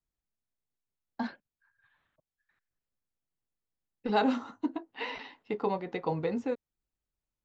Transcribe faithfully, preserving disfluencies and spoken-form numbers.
Claro, que es como que te convence.